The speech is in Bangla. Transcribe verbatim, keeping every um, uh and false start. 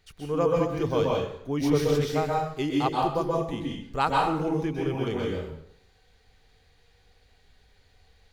পুনরাবৃত্তি হয় কৈশোরে শেখা এই আপ্তবাক্যটি প্রাক মুহূর্তে মনে মনে গেল।